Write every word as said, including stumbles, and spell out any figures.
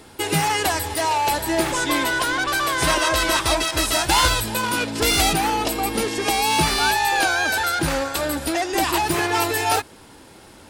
غيرك ده هتمشي سلام يا حب سلام مفيش غيرك مفيش غيرك اللي يحبنا بيحب